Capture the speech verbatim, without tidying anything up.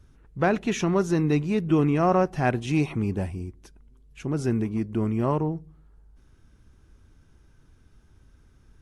بلکه شما زندگی دنیا را ترجیح می دهید. شما زندگی دنیا رو